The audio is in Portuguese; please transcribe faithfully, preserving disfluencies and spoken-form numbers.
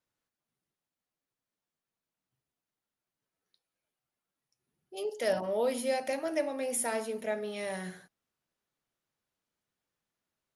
Então, hoje eu até mandei uma mensagem para minha